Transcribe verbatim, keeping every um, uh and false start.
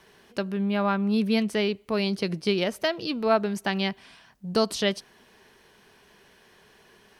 to bym miała mniej więcej pojęcie, gdzie jestem i byłabym w stanie dotrzeć.